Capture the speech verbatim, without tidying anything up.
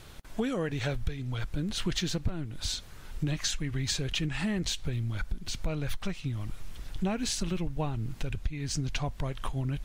We already have beam weapons, which is a bonus. Next we research enhanced beam weapons by left-clicking on it. Notice the little one that appears in the top right corner